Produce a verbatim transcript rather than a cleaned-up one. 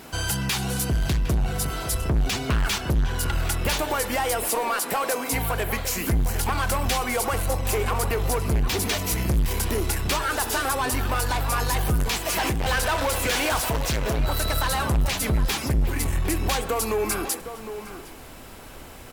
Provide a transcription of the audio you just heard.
Get the boy behind from us, tell them we in for the victory. Mama, don't worry, your boy's okay, I'm on the road in the tree. They don't understand how I live my life, my life is mystery. And that was your near for you. This boys don't know me.